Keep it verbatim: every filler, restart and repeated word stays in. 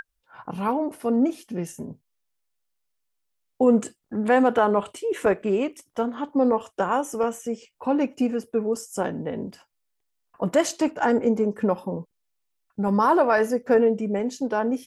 Raum von Nichtwissen. Und wenn man da noch tiefer geht, dann hat man noch das, was sich kollektives Bewusstsein nennt. Und das steckt einem in den Knochen. Normalerweise können die Menschen da nicht